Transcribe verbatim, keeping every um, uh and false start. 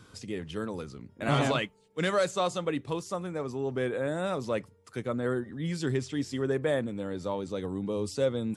investigative journalism. And I was like, whenever I saw somebody post something that was a little bit, eh, I was like, click on their user history, see where they've been. And there is always like a Roomba oh seven